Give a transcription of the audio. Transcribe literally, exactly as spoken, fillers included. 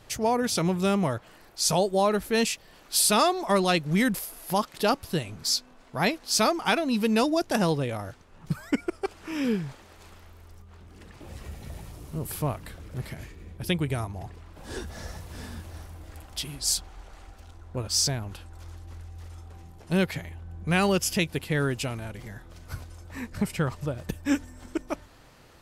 water. Some of them are saltwater fish. Some are like weird fucked up things, right? Some, I don't even know what the hell they are. Oh, fuck. Okay. I think we got them all. Jeez. What a sound. Okay. Now let's take the carriage on out of here. After all that.